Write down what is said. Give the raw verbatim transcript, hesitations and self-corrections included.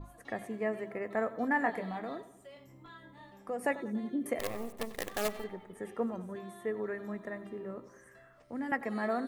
casillas de Querétaro. Una la quemaron, cosa que no se había visto en Querétaro porque pues es como muy seguro y muy tranquilo. Una la quemaron